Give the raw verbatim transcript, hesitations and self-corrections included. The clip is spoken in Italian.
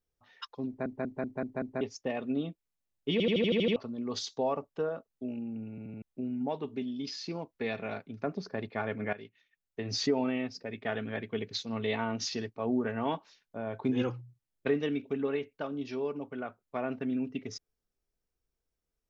con tanti, tanti, tanti, tanti esterni. E io, io, io, io ho trovato nello sport un, un modo bellissimo per intanto scaricare magari tensione, scaricare magari quelle che sono le ansie, le paure, no? Eh, quindi Vero? prendermi quell'oretta ogni giorno, quella quaranta minuti che